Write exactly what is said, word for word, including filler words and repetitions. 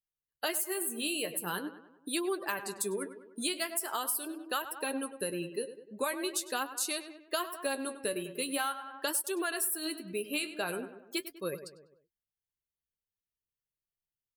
أسۍ حظ یی یژھان یِہُنٛد ایٹِچوٗڈ یہِ گژھِ آسُن کتھ کرنُک طریقہٕ گۄڈنِچ کتھ چھِ کتھ کرنُک طریقہٕ یا کسٹمرس سۭتۍ بِہیو کرُن کِتھ پٲٹھۍ۔